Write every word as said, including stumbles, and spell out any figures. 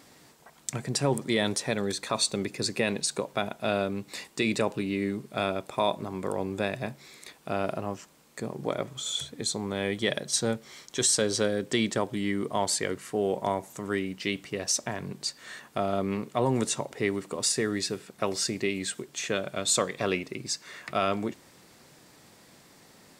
I can tell that the antenna is custom because again it's got that um, D W uh, part number on there, uh, and I've got, what else is on there? Yeah, it uh, just says uh, D W R C zero four R three G P S ant. Um, along the top here we've got a series of L C Ds, which uh, uh, sorry L E Ds, um, which